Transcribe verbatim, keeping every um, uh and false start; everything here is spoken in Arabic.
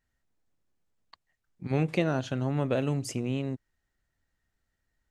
ممكن عشان هما بقالهم سنين.